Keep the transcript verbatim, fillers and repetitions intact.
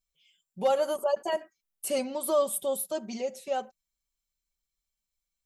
Bu arada zaten Temmuz Ağustos'ta bilet fiyatları